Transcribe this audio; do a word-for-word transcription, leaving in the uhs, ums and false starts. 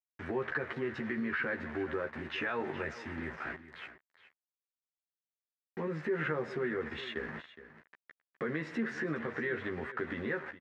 «Вот как я тебе мешать буду», — отвечал Василий Иванович. Он сдержал свое обещание. Поместив сына по-прежнему в кабинет,